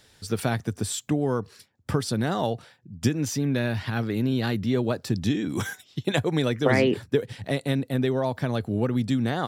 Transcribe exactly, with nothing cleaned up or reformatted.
is the fact that the store personnel didn't seem to have any idea what to do. You know, I mean, like there was, right. there, and and they were all kind of like, well, what do we do now?